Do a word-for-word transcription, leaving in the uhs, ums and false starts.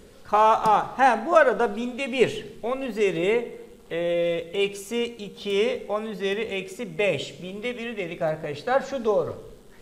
K A. He, bu arada binde bir. on üzeri e, eksi iki, on üzeri eksi beş. Binde biri dedik arkadaşlar. Şu doğru.